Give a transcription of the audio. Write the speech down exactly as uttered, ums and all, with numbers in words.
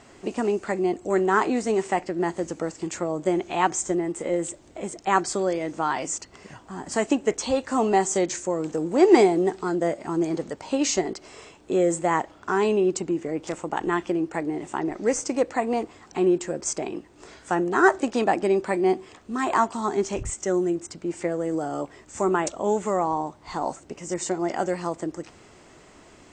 becoming pregnant or not using effective methods of birth control, then abstinence is, is absolutely advised. Yeah. Uh, so I think the take-home message for the women on the, on the end of the patient is that I need to be very careful about not getting pregnant. If I'm at risk to get pregnant, I need to abstain. If I'm not thinking about getting pregnant, my alcohol intake still needs to be fairly low for my overall health, because there's certainly other health implications.